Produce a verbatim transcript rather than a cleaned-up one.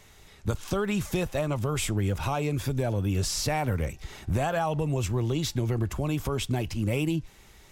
The thirty-fifth anniversary of High Infidelity is Saturday. That album was released November twenty-first, nineteen eighty.